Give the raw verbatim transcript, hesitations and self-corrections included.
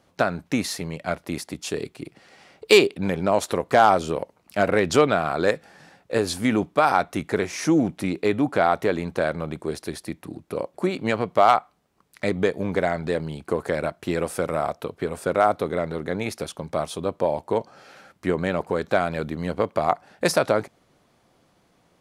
tantissimi artisti cechi e nel nostro caso regionale eh, sviluppati, cresciuti, educati all'interno di questo istituto. Qui mio papà ebbe un grande amico che era Piero Ferrato. Piero Ferrato, grande organista, scomparso da poco, più o meno coetaneo di mio papà, è stato anche